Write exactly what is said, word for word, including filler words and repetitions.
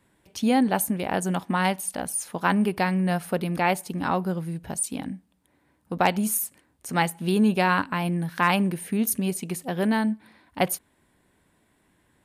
Reflektieren lassen wir also nochmals das Vorangegangene vor dem geistigen Auge Revue passieren. Wobei dies zumeist weniger ein rein gefühlsmäßiges Erinnern als